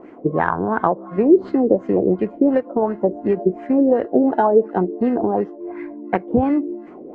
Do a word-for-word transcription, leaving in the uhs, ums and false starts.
ja, auch wünschen, dass ihr in Gefühle kommt, dass ihr Gefühle um euch und in euch erkennt